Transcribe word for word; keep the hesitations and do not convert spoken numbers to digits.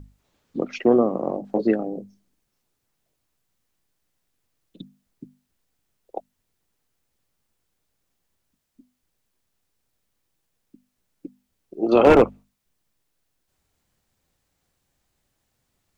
برشلونة فظيعة يعني. ظاهرة.